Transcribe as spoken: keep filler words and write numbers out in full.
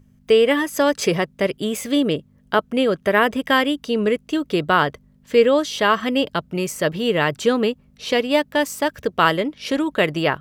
तेरह सौ छिहत्तर ईस्वी में अपने उत्तराधिकारी की मृत्यु के बाद फ़िरोज़ शाह ने अपने सभी राज्यों में शरिया का सख़्त पालन शुरू कर दिया।